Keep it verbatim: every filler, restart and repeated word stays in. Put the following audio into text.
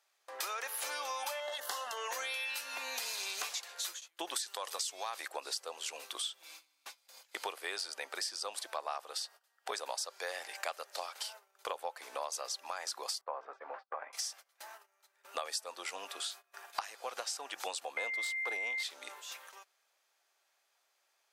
Tudo se torna suave quando estamos juntos. E por vezes nem precisamos de palavras, pois a nossa pele, cada toque, provoca em nós as mais gostosas emoções. Não estando juntos, a recordação de bons momentos preenche-me.